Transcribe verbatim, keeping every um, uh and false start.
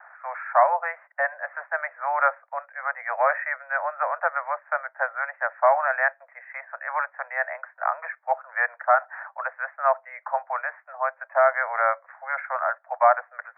so schaurig, denn es ist nämlich so, dass und über die Geräuschebene unser Unterbewusstsein mit persönlicher Erfahrung, erlernten Klischees und evolutionären Ängsten angesprochen werden kann. Und es wissen auch die Komponisten heutzutage oder früher schon als probates Mittel